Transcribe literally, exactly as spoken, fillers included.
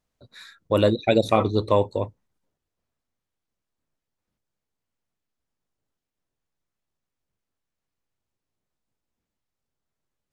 ولا دي حاجة صعبة تتوقع؟